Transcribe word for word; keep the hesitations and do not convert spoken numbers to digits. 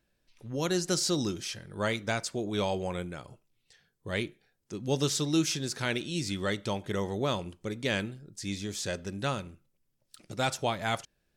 What is the solution, right? That's what we all want to know, right? The, well, the solution is kind of easy, right? Don't get overwhelmed. But again, it's easier said than done. But that's why after